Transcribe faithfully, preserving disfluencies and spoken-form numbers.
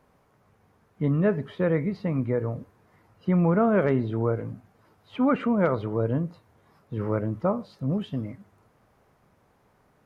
Yenna deg usarag-is aneggaru: "Timura i ɣ-yezwaren, s wacu i ɣ-zwarent? Zwarent-aɣ s tmusni."